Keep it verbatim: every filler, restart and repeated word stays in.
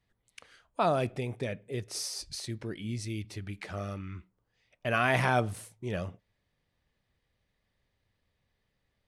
Well, I think that it's super easy to become, and I have, you know,